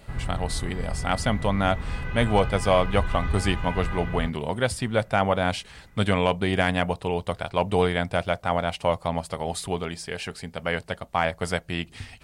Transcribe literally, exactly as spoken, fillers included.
most már hosszú ideje a Southamptonnál. Megvolt ez a gyakran középmagas blokkból induló agresszív letámadás, nagyon a labda irányába tolódtak, tehát labdaorientált letámadást alkalmaztak, a hosszú oldali szélsők szinte bejöttek a pálya közepéig,